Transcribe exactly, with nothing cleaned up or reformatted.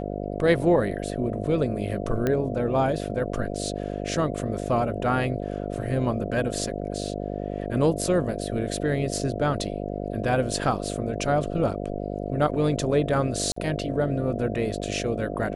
Brave warriors, who would willingly have perilled their lives for their prince, shrunk from the thought of dying for him on the bed of sickness. And old servants who had experienced his bounty, and that of his house from their childhood up, were not willing to lay down the scanty remnant of their days to show their gratitude.